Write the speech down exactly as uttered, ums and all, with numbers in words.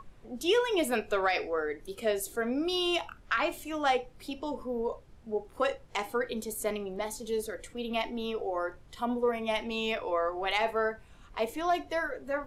dealing isn't the right word, because for me, I feel like people who will put effort into sending me messages or tweeting at me or Tumblring at me or whatever, I feel like they're they're